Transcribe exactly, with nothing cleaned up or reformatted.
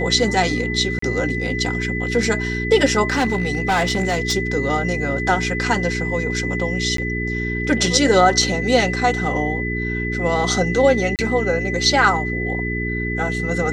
我现在也记不得里面讲什么，就是那个时候看不明白，现在记不得那个当时看的时候有什么东西，就只记得前面开头什么很多年之后的那个下午，然后什么怎么